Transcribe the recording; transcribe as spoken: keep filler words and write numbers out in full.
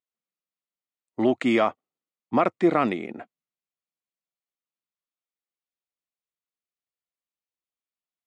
Lukija Martti Ranin.